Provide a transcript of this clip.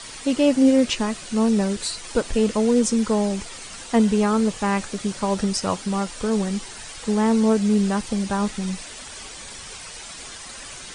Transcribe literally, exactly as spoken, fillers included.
He gave neither check nor notes, but paid always in gold, and beyond the fact that he called himself Mark Berwin, the landlord knew nothing about him.